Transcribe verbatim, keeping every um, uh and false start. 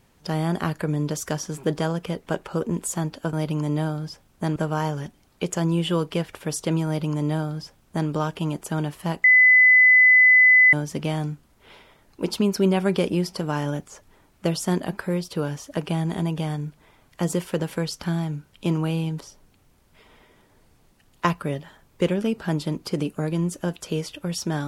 Diane Ackerman discusses the delicate but potent scent of lighting the nose, then the violet, its unusual gift for stimulating the nose, then blocking its own effect nose again. Which means we never get used to violets. Their scent occurs to us again and again, as if for the first time, in waves. Acrid, bitterly pungent to the organs of taste or smell.